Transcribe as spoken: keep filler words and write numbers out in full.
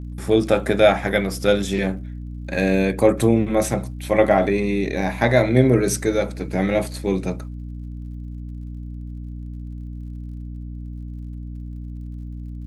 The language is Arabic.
طفولتك كده حاجة نوستالجيا. آه، كرتون مثلا كنت بتتفرج عليه، آه، حاجة ميموريز كده كنت بتعملها في طفولتك.